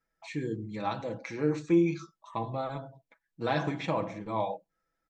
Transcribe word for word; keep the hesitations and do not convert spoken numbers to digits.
去米兰的直飞航班，来回票只要